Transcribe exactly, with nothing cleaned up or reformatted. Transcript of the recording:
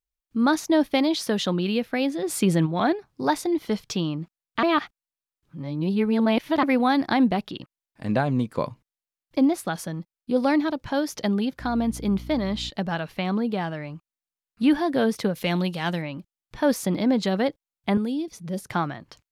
Must-know Finnish social media phrases, Season one, Lesson fifteen. Everyone, I'm Becky. And I'm Nico. In this lesson, you'll learn how to post and leave comments in Finnish about a family gathering. Juha goes to a family gathering, posts an image of it, and leaves this comment.